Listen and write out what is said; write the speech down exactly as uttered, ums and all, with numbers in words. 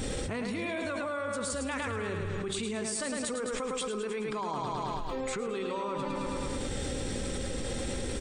And hear the words of Sennacherib, which he has sent to reproach the living God. Truly, Lord,